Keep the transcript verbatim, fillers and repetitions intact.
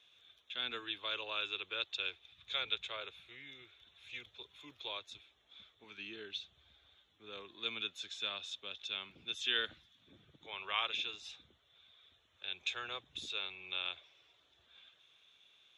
trying to revitalize it a bit. I've kind of tried a few food, food plots over the years without limited success, but um, this year going radishes and turnips and uh,